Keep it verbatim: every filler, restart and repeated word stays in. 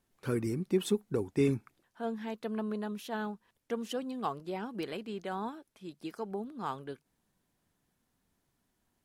thời điểm tiếp xúc đầu tiên. Hơn hai trăm năm mươi năm sau, trong số những ngọn giáo bị lấy đi đó thì chỉ có bốn ngọn được